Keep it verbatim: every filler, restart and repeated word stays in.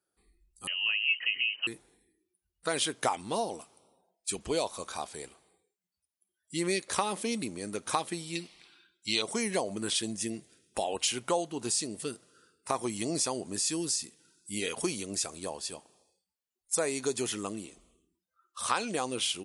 但是感冒了就不要喝咖啡了，因为咖啡里面的咖啡因也会让我们的神经保持高度的兴奋，它会影响我们休息，也会影响药效。再一个就是冷饮，寒凉的食物